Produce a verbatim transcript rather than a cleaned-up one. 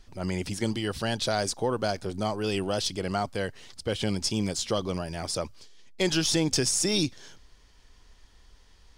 I mean, if he's going to be your franchise quarterback, there's not really a rush to get him out there, especially on a team that's struggling right now. So interesting to see.